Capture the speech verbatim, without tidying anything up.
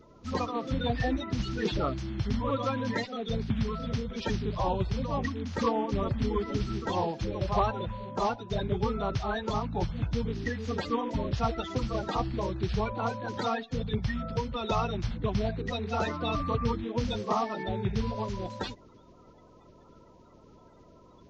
Fotografieren Ende des Lichters. Über seine Männer, denn die lustige Geschichte aus. Und auf die Frau, Natur ist die Frau. Warte, warte, deine Runde hat einen Manko. Du bist fix und stumm und scheiterst schon beim Upload. Ich wollte halt ganz leicht nur den Beat runterladen. Doch merke dann gleich, dass dort nur die Runden waren. Deine Hinrunde.